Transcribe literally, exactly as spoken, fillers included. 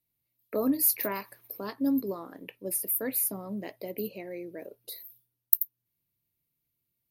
Bonus track "Platinum Blonde" was the first song that Debbie Harry wrote.